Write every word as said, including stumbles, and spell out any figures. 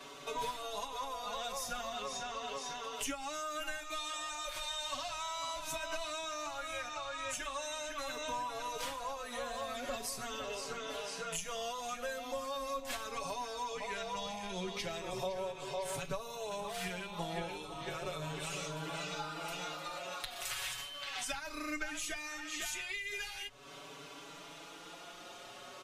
جان بابا فدای جان بابای حسن، جان مادرهای نوکرها فدای مادرم. ضرب شمشیر